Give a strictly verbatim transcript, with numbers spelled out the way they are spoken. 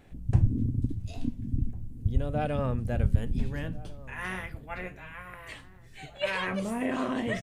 You know that um that event you ran? Ah, what is that? Ah, my eyes.